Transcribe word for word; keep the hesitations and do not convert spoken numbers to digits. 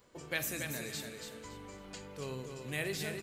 Passage narration. तो narration